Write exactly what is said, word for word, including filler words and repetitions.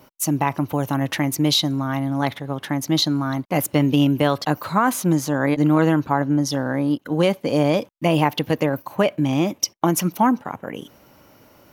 some back and forth on a transmission line, an electrical transmission line that's been being built across Missouri, the northern part of Missouri. With it, they have to put their equipment on some farm property.